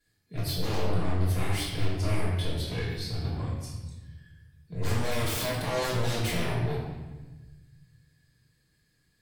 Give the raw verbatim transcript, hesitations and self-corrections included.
It's held on the first and third Tuesdays of the month. And we may have separate and travel.